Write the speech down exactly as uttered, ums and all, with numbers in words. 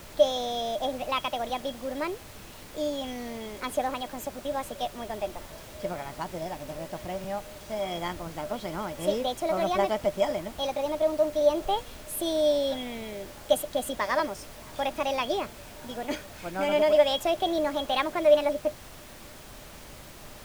que es la categoría V I P Gourmand, y mmm, han sido dos años consecutivos, así que muy contenta. Sí, porque no es fácil, ¿eh? La gente de estos premios se dan como tal cosa, ¿no? Hay que sí, ir de hecho, el otro, día me, especiales, ¿no? el otro día me preguntó un cliente si, que, que si pagábamos por estar en la guía. Digo, no, pues no, no, no, no, no digo, de hecho es que ni nos enteramos cuando vienen los inspectores.